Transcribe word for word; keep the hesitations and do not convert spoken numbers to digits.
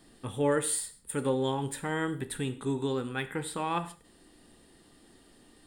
a horse for the long term between Google and Microsoft.